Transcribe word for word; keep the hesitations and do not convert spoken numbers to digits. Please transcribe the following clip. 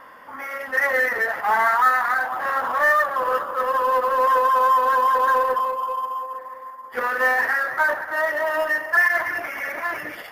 जो रहमत